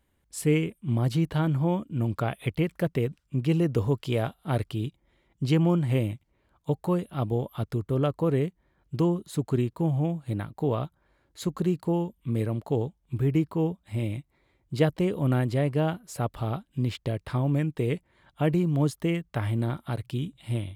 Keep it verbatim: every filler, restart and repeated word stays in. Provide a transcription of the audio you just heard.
ᱥᱮ ᱢᱟᱺᱡᱷᱤ ᱛᱷᱟᱱ ᱦᱚᱸ ᱱᱚᱝᱠᱟ ᱮᱴᱮᱫ ᱠᱟᱛᱮᱫ ᱜᱮᱞᱮ ᱫᱚᱦᱚ ᱠᱮᱭᱟ ᱟᱨᱠᱤ ᱡᱮᱢᱚᱱ ᱦᱮᱸ ᱚᱠᱚᱭ ᱟᱵᱚ ᱟᱛᱩ ᱴᱚᱞᱟ ᱠᱚᱨᱮ ᱫᱚ ᱥᱩᱠᱨᱤ ᱠᱚᱦᱚᱸ ᱦᱮᱱᱟᱜ ᱠᱚᱣᱟ, ᱥᱩᱠᱨᱤ ᱠᱚ, ᱢᱮᱨᱚᱢ ᱠᱚ, ᱵᱷᱤᱰᱤ ᱠᱚ ᱦᱮᱸ ᱡᱟᱛᱮ ᱚᱱᱟ ᱡᱟᱭᱜᱟ ᱥᱟᱯᱷᱟ ᱱᱤᱥᱴᱟᱹ ᱴᱷᱟᱣ ᱢᱮᱱᱛᱮ ᱟᱹᱰᱤ ᱢᱚᱸᱡᱽᱛᱮ ᱛᱟᱦᱮᱱᱟ ᱟᱨᱠᱤ ᱦᱮᱸ᱾